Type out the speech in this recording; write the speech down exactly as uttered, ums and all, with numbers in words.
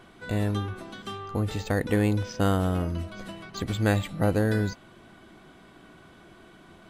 am going to start doing some Super Smash Brothers